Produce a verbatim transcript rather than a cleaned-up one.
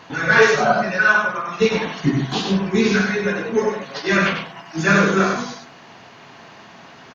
La raiva generada por la pandemia, concluir la agenda de corte, mediano y largo plazo,